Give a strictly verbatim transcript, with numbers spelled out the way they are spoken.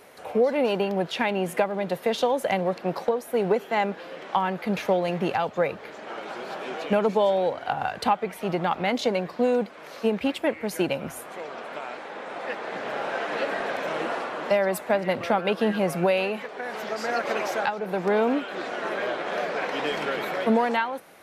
coordinating with Chinese government officials and working closely with them on controlling the outbreak. Notable uh, topics he did not mention include the impeachment proceedings. There is President Trump making his way out of the room. For more analysis.